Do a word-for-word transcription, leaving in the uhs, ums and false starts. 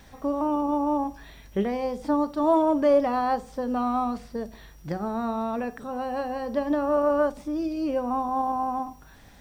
Laissons tomber la semence dans le creux de nos sillons.